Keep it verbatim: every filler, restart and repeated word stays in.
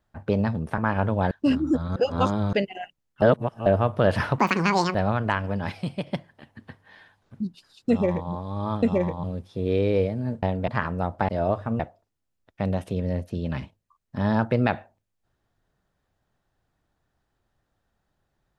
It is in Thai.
เป็นนะผมสร้างบ้านเขาทุกวันอ๋อเออก็เป็นอะไรเออเออเขาเปิดเขาเปิดฝั่งของเขาเองครับแต่ว่ามันดังไปหน่อยอ๋ออ๋อโอเคงั้นไปถามต่อไปเดี๋ยวคำแบบแฟนตาซีแฟนตาซีหน่อยอ่าเป็นแบบ